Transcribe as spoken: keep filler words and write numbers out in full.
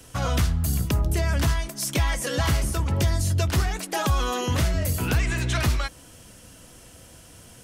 Day or night, sky's the light, so we dance to the break of dawn.